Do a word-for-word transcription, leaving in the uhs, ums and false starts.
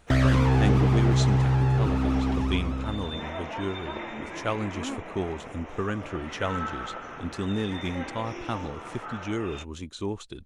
Then we were some technical elements have been panelling of a jury with challenges for cause and peremptory challenges until nearly the entire panel of fifty jurors was exhausted.